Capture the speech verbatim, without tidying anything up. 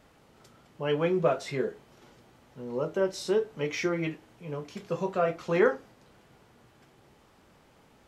my wing butts here. And let that sit. Make sure you you know keep the hook eye clear.